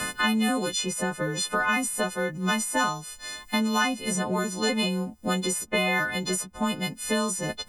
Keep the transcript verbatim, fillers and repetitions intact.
I know what she suffers, for I suffered myself, and life isn't worth living when despair and disappointment fills it.